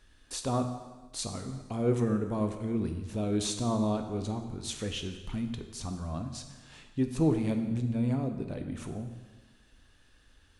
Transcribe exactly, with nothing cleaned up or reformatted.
Start so, over and above early, though starlight was up as fresh as paint at sunrise, you'd thought he hadn't been in the yard the day before.